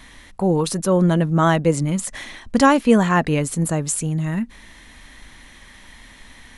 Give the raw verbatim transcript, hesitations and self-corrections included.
Of course, it's all none of my business, but I feel happier since I've seen her.